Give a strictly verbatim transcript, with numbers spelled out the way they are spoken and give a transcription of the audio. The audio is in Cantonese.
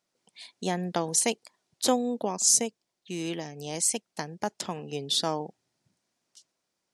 印度式、中國式與良野式等不同元素